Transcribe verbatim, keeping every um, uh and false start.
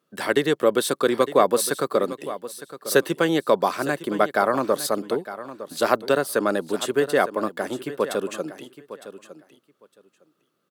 ଧାଡ଼ିରେ ପ୍ରବେଶ କରିବାକୁ ଆବଶ୍ୟକ କରନ୍ତି, ସେଥିପାଇଁ ଏକ ବାହାନା କିମ୍ବା କାରଣ ଦର୍ଶାନ୍ତୁ ଯାହାଦ୍ୱାରା ସେମାନେ ବୁଝିବେ ଯେ ଆପଣ କାହିଁକି ପଚାରୁଛନ୍ତି।